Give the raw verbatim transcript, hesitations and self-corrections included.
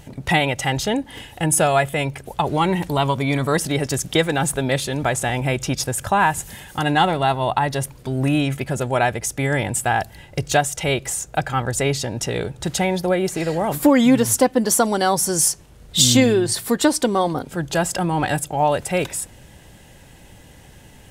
paying attention. And so I think at one level the university has just given us the mission by saying, hey, teach this class. On another level, I just believe, because of what I've experienced, that it just takes a conversation to, to change the way you see the world. For you to step into someone else's shoes mm. for just a moment. For just a moment. That's all it takes.